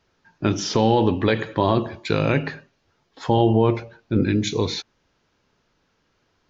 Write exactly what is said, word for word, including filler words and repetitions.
and saw the black bark jerk forward an inch or so.